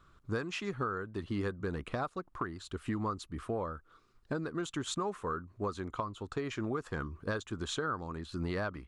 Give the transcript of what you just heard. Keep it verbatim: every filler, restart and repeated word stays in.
Then she heard that he had been a Catholic priest a few months before, and that Mister Snowford was in consultation with him as to the ceremonies in the abbey.